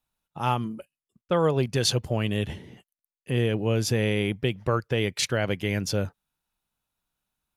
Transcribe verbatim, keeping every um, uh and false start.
I'm thoroughly disappointed. It was a big birthday extravaganza.